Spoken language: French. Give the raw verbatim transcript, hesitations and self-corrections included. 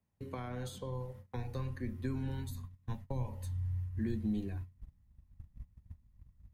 Par un sort pendant que deux monstres emportent Ludmilla.